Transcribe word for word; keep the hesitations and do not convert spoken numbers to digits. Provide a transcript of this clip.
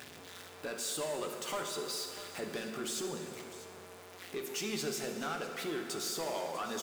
that Saul of Tarsus had been pursuing. If Jesus had not appeared to Saul on his